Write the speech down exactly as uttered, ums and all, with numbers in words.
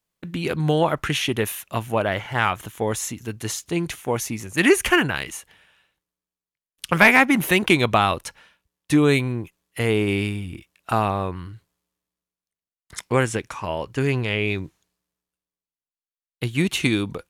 be more appreciative of what I have, the four se- the distinct four seasons. It is kind of nice. In fact, I've been thinking about doing a um what is it called? Doing a a YouTube